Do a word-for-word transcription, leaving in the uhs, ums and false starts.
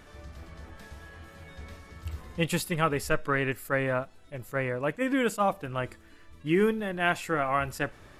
Interesting how they separated Freya and Freyr. Like, they do this often. Like, Yoon and Astra are on sep